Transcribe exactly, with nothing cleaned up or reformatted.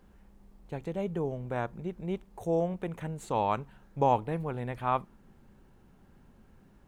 อยากจะได้โด่งแบบนิดๆโค้งเป็นคันศรบอกได้หมดเลยนะครับ